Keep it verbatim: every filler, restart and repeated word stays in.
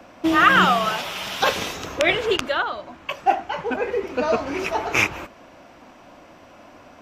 How? Where did he go? Where did he go, Lisa?